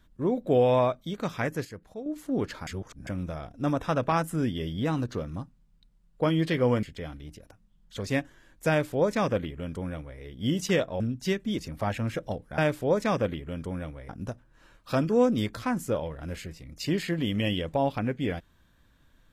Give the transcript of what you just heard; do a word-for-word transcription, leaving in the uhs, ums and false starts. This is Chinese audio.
如果一个孩子是剖腹产生的，那么他的八字也一样的准吗？关于这个问题是这样理解的。首先，在佛教的理论中认为，一切偶然皆必性发生是偶然。在佛教的理论中认为，很多你看似偶然的事情，其实里面也包含着必然。